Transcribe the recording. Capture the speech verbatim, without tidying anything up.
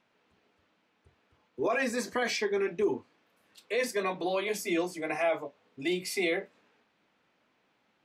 What is this pressure going to do? It's going to blow your seals. You're going to have leaks here.